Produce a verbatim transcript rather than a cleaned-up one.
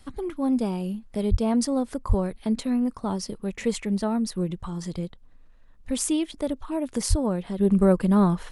happened one day that a damsel of the court, entering the closet where Tristram's arms were deposited, perceived that a part of the sword had been broken off.